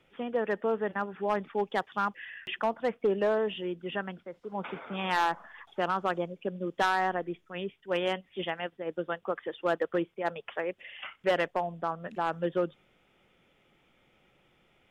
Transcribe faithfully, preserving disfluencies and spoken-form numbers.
Je ne devrais pas venir vous voir une fois ou quatre ans. Je compte rester là. J'ai déjà manifesté mon soutien à différents organismes communautaires, à des citoyens et citoyennes. Si jamais vous avez besoin de quoi que ce soit, de ne pas hésiter à m'écrire. Je vais répondre dans, dans la mesure du